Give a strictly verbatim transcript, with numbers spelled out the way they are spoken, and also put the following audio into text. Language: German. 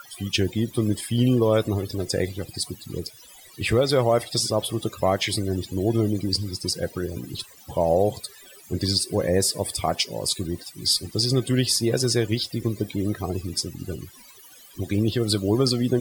Feature gibt, und mit vielen Leuten habe ich dann tatsächlich auch diskutiert. Ich höre sehr häufig, dass das absoluter Quatsch ist und ja nicht notwendig ist und dass das Apple ja nicht braucht und dieses O S auf Touch ausgelegt ist. Und das ist natürlich sehr, sehr, sehr richtig und dagegen kann ich nichts erwidern. Wogegen ich aber sehr wohl was erwidern